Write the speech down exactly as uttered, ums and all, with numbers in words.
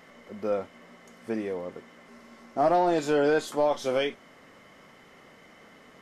the video of it. Not only is there this box of eight